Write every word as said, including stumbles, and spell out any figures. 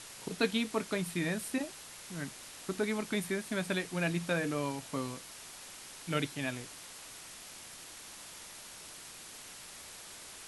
Justo aquí por coincidencia, bueno, justo aquí por coincidencia me sale una lista de los juegos, los originales.